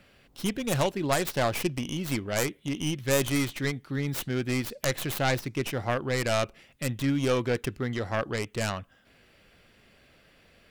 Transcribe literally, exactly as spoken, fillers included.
Keeping a healthy lifestyle should be easy, right? You eat veggies, drink green smoothies, exercise to get your heart rate up, and do yoga to bring your heart rate down.